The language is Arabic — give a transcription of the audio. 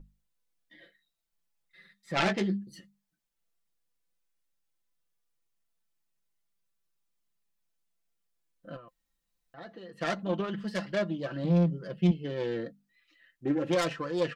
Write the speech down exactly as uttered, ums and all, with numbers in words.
ساعات ال... آه، ساعات ساعات موضوع الفسح ده بي- يعني ايه بيبقى فيه بيبقى فيه عشوائية